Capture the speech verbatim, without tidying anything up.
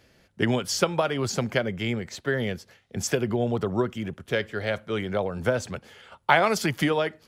They want somebody with some kind of game experience instead of going with a rookie to protect your half billion dollar investment. I honestly feel like